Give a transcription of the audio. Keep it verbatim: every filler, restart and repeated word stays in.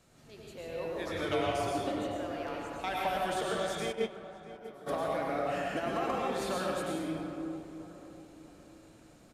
Me too. Isn't it awesome? It's really awesome. High five for Sergeant Steve. Talking about. Now, not only is Sergeant Steve